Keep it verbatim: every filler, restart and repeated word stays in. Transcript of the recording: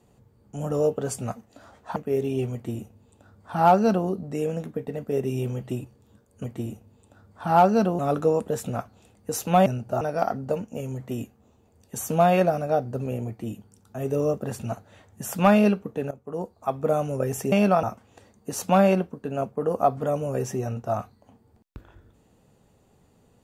మూడవ ప్రశ్న, హాగరు పేరు ఏమిటి? హాగరు దేవునికి పెట్టిన పేరు ఏమిటి? ఏమిటి హాగరు. నాలుగవ ప్రశ్న, ఇస్మాయిల్ ఎంత అనగా అర్థం ఏమిటి? ఇస్మాయిల్ అనగా అర్థం ఏమిటి? ఐదవ ప్రశ్న, ఇస్మాయిల్ పుట్టినప్పుడు అబ్రాము వయసు ఇస్మాయిల్ పుట్టినప్పుడు అబ్రాము వయసు ఎంత?